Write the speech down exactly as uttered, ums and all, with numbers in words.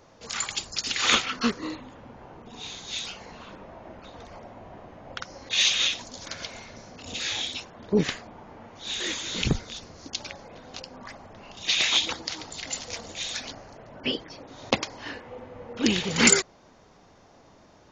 Beat. Breathe in.